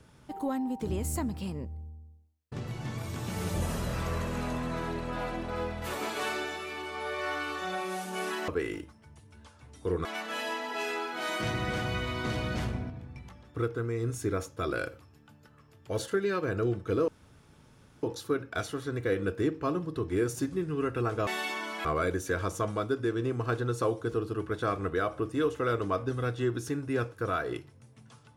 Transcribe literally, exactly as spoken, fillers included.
ගුවන් විදුලිය සමගින් ප්‍රථමයෙන් සිරස්තල ඔස්ට්‍රේලියාව ඇනවුම් කළ ඔක්ස්ෆර්ඩ් ඇස්ට්‍රාසෙනිකා එන්නතේ පළමු තොගය සිඩ්නි නුවරට ළඟා වෛරසය හා සම්බන්ධ දෙවෙනි මහජන සෞඛ්‍ය තොරතුරු ප්‍රචාරණ ව්‍යාපෘතිය ඔස්ට්‍රේලියානු මධ්‍යම රජය විසින් දියත් කරයි.